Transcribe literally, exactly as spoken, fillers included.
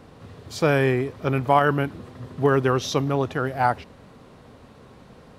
say, an environment where there's some military action.